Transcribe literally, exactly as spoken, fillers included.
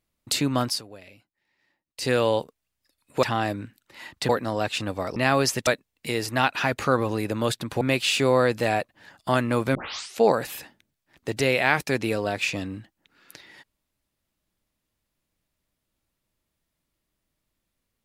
two months away till what time to important election of our now is the what is not hyperbole the most important. Make sure that on November fourth, the day after the election,